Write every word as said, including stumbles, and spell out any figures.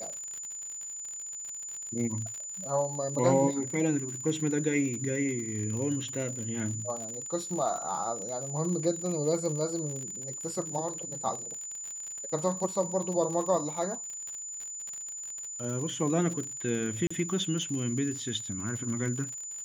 مم. هو م- مجال وهو جديد. فعلا القسم ده جاي جاي هو المستقبل يعني. اه يعني القسم ع- يعني مهم جدا، ولازم لازم نكتسب مهارته ونتعلمه. انت بتاخد كورسات برضو برمجة ولا حاجة؟ آه، بص والله انا كنت آه، في في قسم اسمه امبيدد سيستم، عارف المجال ده؟